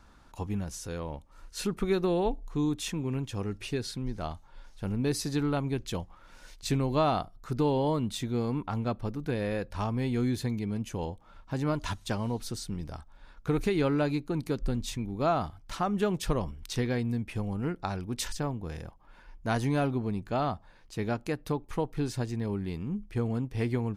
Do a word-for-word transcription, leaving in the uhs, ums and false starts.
겁이 났어요. 슬프게도 그 친구는 저를 피했습니다. 저는 메시지를 남겼죠. 진호가 그 돈 지금 안 갚아도 돼. 다음에 여유 생기면 줘. 하지만 답장은 없었습니다. 그렇게 연락이 끊겼던 친구가 탐정처럼 제가 있는 병원을 알고 찾아온 거예요. 나중에 알고 보니까 제가 깨톡 프로필 사진에 올린 병원 배경을